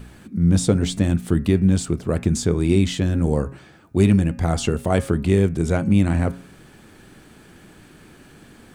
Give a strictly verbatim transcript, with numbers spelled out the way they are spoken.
misunderstand forgiveness with reconciliation, or, wait a minute, Pastor, if I forgive, does that mean I have